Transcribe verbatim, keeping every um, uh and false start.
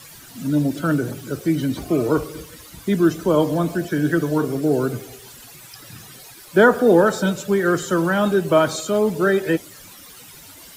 And then we'll turn to Ephesians four. Hebrews twelve, one through two, hear the word of the Lord. Therefore, since we are surrounded by so great a